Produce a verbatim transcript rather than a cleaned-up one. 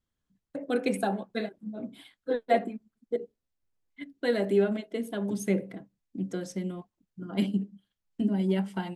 porque estamos relativamente, relativamente, relativamente estamos cerca, entonces no, no hay, no hay afán.